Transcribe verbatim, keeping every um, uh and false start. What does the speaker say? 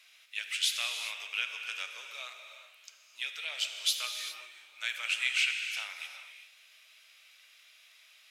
Jak przystało na dobrego pedagoga, nie od razu postawił najważniejsze pytanie.